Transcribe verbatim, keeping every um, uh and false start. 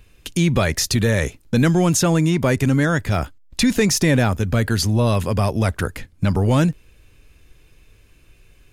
E-bikes today, the number one selling e-bike in America. Two things stand out that bikers love about Lectric. Number one,